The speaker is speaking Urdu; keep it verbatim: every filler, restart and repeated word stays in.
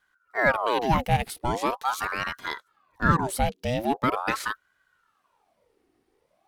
اور میڈیا کا ایکسپوژر کی ضرورت ہے اور اسے ٹی وی پر دیکھیں۔